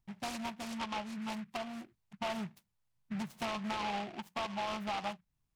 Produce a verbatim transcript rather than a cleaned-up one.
कहीं ना कहीं हमारी मेंटल हेल्थ डिस्टर्ब ना हो, उसका बहुत ज़्यादा